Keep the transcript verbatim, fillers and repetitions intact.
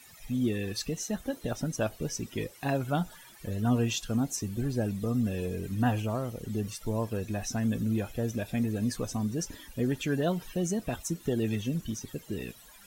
Puis euh, ce que certaines personnes ne savent pas, c'est qu'avant euh, l'enregistrement de ces deux albums euh, majeurs de l'histoire euh, de la scène new-yorkaise de la fin des années soixante-dix, ben Richard Hell faisait partie de Television, puis il s'est fait euh,